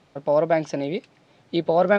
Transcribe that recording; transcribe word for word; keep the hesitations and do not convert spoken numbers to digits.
Power banks అనేవి. ఈ power bank